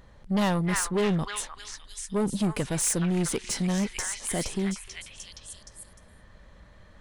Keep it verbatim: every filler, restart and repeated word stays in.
"Now, Miss Wilmot, won't you give us some music tonight?" said he.